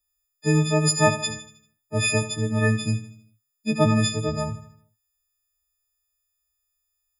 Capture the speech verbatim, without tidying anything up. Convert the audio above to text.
Wylicza wystarczy. Oświadczy jednej ręki. Nie panuje się dodam.